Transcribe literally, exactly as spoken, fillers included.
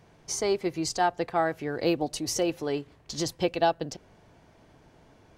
Safe if you stop the car, if you're able to safely, to just pick it up and